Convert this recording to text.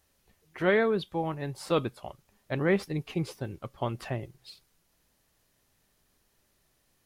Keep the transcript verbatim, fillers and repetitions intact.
Dreyer was born in Surbiton and raised in Kingston upon Thames.